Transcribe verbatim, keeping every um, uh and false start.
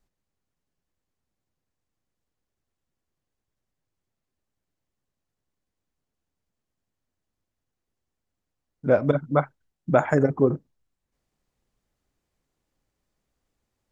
لا، بح بح بح ده كله.